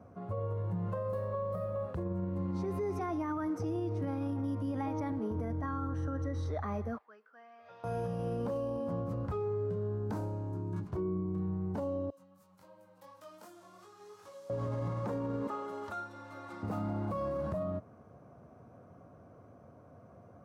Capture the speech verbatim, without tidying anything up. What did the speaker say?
十字架压弯脊椎，你递来赞美的刀，说这是爱的回馈。